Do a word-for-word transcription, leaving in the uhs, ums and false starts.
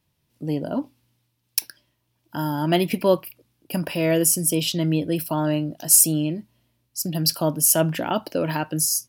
Lelo. Uh, many people c- compare the sensation immediately following a scene, sometimes called the subdrop, though it happens